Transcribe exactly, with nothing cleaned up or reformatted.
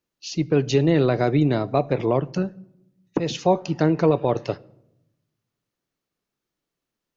Si pel gener la gavina va per l'horta, fes foc i tanca la porta.